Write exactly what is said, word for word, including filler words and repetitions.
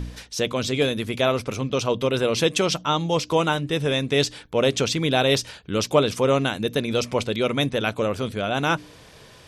Se consiguió identificar a los presuntos autores de los hechos, ambos con antecedentes por hechos similares, los cuales fueron detenidos posteriormente. La colaboración ciudadana